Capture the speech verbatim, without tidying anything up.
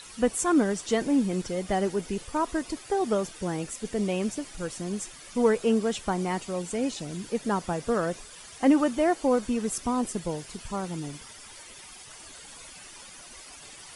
But Somers gently hinted that it would be proper to fill those blanks with the names of persons who were English by naturalization, if not by birth, and who would therefore be responsible to Parliament.